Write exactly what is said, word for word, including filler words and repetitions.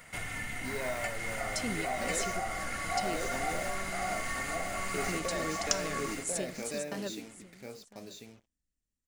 Tilly plays his table. It made to retire since I have because punishing